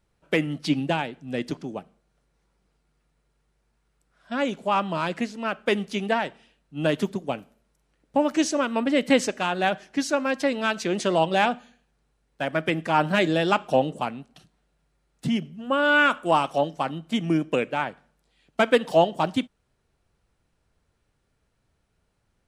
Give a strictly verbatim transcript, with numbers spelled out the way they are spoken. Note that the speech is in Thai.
เป็นจริงได้ในทุกๆวันให้ความหมายคริสต์มาสเป็นจริงได้ในทุกๆวันเพราะว่าคริสต์มาสมันไม่ใช่เทศกาลแล้วคริสต์มาสไม่ใช่งานเฉลิมฉลองแล้วแต่มันเป็นการให้และรับของขวัญที่มากกว่าของขวัญที่มือเปิดได้มันเป็นของขวัญที่